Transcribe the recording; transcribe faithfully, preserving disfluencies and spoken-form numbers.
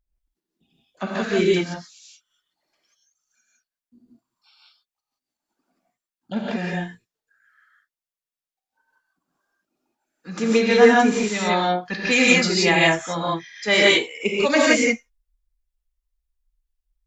Ho capito. Ok. Ti invidio tantissimo perché io non ci riesco. Cioè, è come se